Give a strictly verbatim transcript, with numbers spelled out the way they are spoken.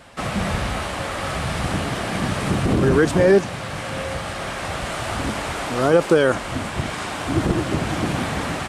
We originated right up there.